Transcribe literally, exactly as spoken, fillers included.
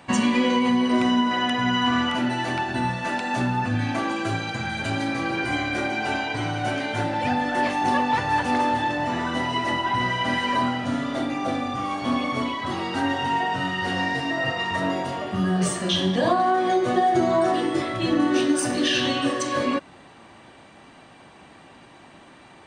Нас ожидают дороги, и нужно спешить.